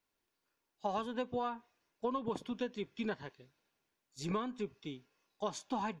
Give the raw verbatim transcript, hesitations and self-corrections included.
সহজতে পোৱা কোনো বস্তুতে তৃপ্তি নাথাকে। যিমান তৃপ্তি কষ্টসাধ্য